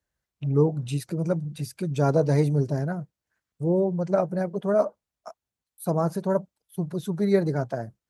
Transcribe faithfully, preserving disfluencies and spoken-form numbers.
लोग जिसके मतलब जिसके ज्यादा दहेज मिलता है ना, वो मतलब अपने आप को थोड़ा अ, समाज से थोड़ा सुपर सुपीरियर दिखाता है।